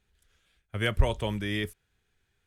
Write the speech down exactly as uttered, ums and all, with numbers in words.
Vi har pratat om det i